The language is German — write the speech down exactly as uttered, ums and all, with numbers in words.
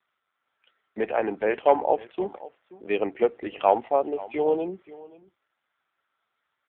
mit einem Weltraumaufzug während plötzlich Raumfahrtmissionen